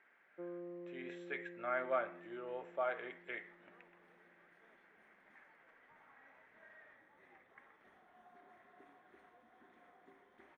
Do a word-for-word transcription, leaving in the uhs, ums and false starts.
T six nine one zero five eight eight.